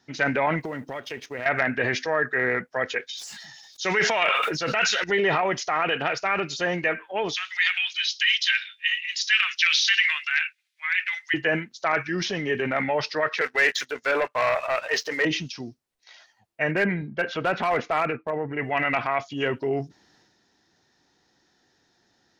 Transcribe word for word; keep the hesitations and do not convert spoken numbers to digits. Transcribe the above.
and the ongoing projects we have and the historic uh, projects. So we thought, so that's really how it started. I started saying that all of a sudden we have all this data. Instead of just sitting on that, why don't we then start using it in a more structured way to develop a, a estimation tool? And then, that, so that's how it started probably one and a half year ago.